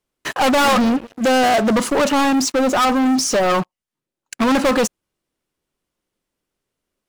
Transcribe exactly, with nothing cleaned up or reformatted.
about mm-hmm. the the before times for this album. So I want to focus